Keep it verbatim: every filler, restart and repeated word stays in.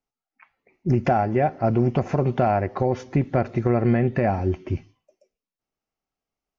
L'Italia ha dovuto affrontare costi particolarmente alti.